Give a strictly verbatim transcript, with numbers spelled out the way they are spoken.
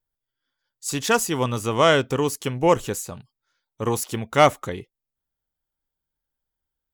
Сейчас его называют русским Борхесом, русским Кафкой.